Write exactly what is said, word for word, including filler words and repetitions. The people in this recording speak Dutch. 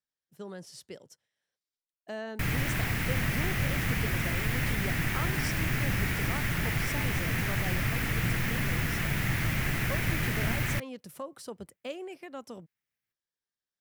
veel mensen speelt. Um, hier staat, om doelgericht te kunnen zijn, moet je je angstige gedrag opzij zetten, waarbij je anderen tevreden is. Ook moet je bereid zijn je te focussen op het enige dat er op